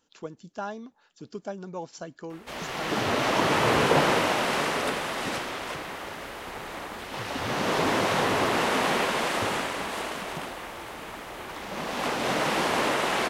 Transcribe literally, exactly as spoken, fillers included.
twenty times. The total number of cycles